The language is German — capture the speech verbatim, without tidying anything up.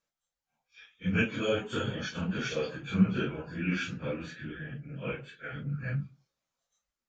Im Mittelalter entstand der Stadt die Türme der evangelischen Pauluskirche in Alt-Ergenheim.